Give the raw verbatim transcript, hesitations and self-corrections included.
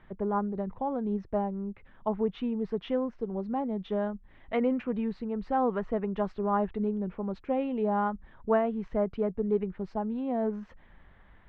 at the London and Colonies Bank, of which he, Mister Chilstone, was manager, and introducing himself as having just arrived in England from Australia, where he said he had been living for some years.